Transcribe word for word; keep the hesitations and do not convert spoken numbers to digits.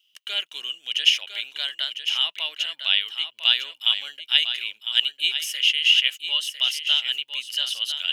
उपकार करून म्हज्या शॉपिंग कार्टांत धा पाउचां Biotique bio almond eye cream आनी एक सैशे शेफबॉस पास्ता आनी पिझ्झा सॉस घाल.